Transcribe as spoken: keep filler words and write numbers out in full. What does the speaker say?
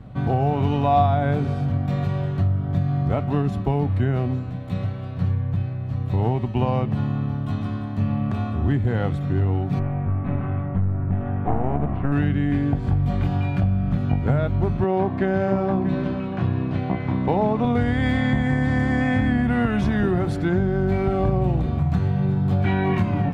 Oh, the lies that were spoken, for the blood we have spilled, for the treaties that were broken, for the leaders you have still.